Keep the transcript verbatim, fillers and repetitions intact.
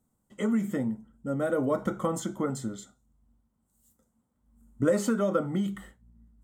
everything, no matter what the consequences. Blessed are the meek,